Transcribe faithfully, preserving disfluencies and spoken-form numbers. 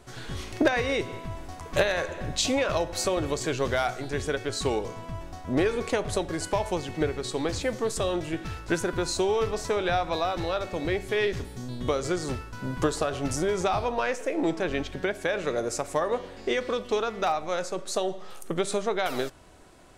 Daí, é, tinha a opção de você jogar em terceira pessoa. Mesmo que a opção principal fosse de primeira pessoa, mas tinha a opção de terceira pessoa e você olhava lá, não era tão bem feito. Às vezes o personagem deslizava, mas tem muita gente que prefere jogar dessa forma e a produtora dava essa opção para a pessoa jogar mesmo.